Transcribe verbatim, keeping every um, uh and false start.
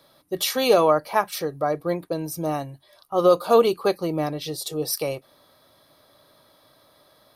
The trio are captured by Brinkman's men, although Cody quickly manages to escape.